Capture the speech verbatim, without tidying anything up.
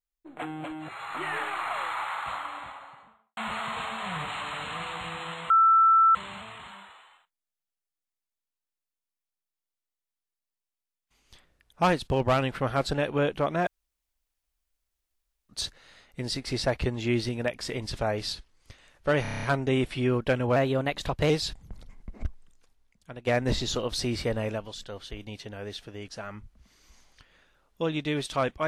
Hi, it's Paul Browning from how to network dot net. In sixty seconds using an exit interface. Very handy if you don't know where your next hop is. And again, this is sort of C C N A level stuff, so you need to know this for the exam. All you do is type